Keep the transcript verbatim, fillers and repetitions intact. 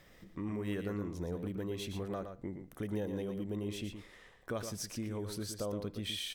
můj jeden z nejoblíbenějších, možná klidně nejoblíbenější klasický houslista, on totiž